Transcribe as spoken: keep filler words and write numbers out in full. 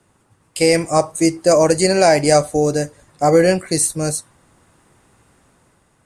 came up with the original idea for the Aberdeen Christmas.